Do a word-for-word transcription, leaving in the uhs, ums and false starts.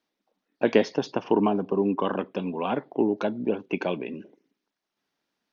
Aquesta està formada per un cos rectangular col·locat verticalment.